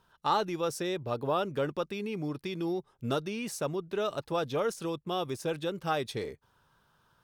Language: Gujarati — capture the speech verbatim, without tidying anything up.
આ દિવસે ભગવાન ગણપતિની મૂર્તિનું નદી, સમુદ્ર અથવા જળસ્રોતમાં વિસર્જન થાય છે.